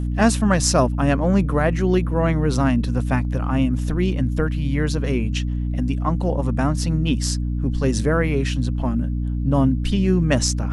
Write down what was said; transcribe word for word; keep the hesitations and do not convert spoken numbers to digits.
As for myself, I am only gradually growing resigned to the fact that I am three and thirty years of age, and the uncle of a bouncing niece, who plays variations upon non più mesta.